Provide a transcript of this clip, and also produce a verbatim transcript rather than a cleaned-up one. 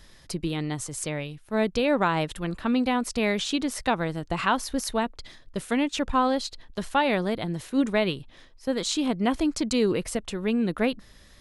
to be unnecessary, for a day arrived when, coming downstairs, she discovered that the house was swept, the furniture polished, the fire lit, and the food ready, so that she had nothing to do except to ring the great